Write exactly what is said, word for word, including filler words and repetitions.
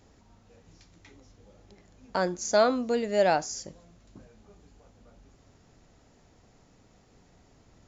ансамбль верасы